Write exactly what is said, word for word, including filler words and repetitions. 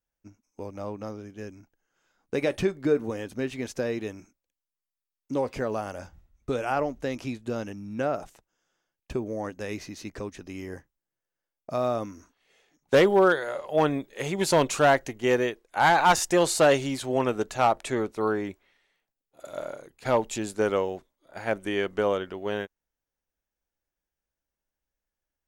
Well, no, no, they didn't. They got two good wins, Michigan State and North Carolina, but I don't think he's done enough to warrant the A C C Coach of the Year. Um, they were on. He was on track to get it. I, I still say he's one of the top two or three uh, coaches that'll have the ability to win it.